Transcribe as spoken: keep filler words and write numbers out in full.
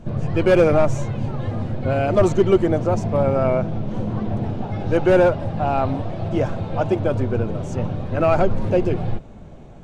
They're better than us. Uh, not as good looking as us, but uh, they're better. Um, yeah, I think they'll do better than us, yeah. And I hope they do.